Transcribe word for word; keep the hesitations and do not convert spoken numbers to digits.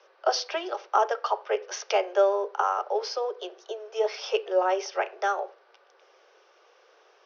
A string of other corporate scandals are also in India headlines right now.